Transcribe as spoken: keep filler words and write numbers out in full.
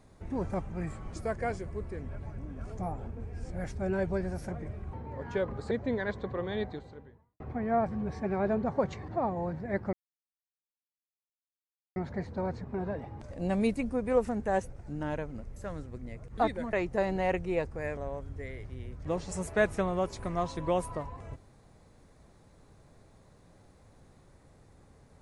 Tu, tako blizu. Šta kaže Putin? Pa, sve što je najbolje za Srbiju. Hoće Sitinga nešto promijeniti u Srbiji? Pa ja se nadam da hoće. Pa od ekonomske situacije pa nadalje. Na mitingu je bilo fantastično, naravno, samo zbog njega. Atmosfera i ta energija koja je ovde. I... Došla sam specijalno dočekam našeg gosta.